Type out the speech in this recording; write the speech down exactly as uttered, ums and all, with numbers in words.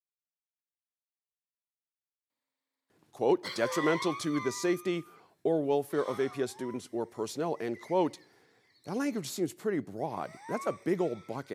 quote, detrimental to the safety or welfare of A P S students or personnel, end quote. That language seems pretty broad. That's a big old bucket.